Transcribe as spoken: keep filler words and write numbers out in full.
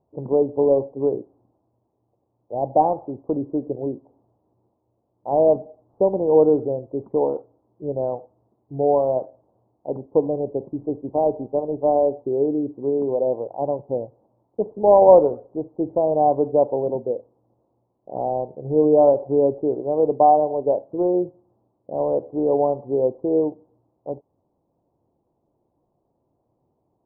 can break below three. That bounce is pretty freaking weak. I have so many orders in to short, you know, more at, I just put limits at two sixty-five, two seventy-five, two eighty, three, whatever. I don't care. Just small orders, just to try and average up a little bit. Um, and here we are at three oh two. Remember the bottom was at three. Now we're at three oh one, three oh two.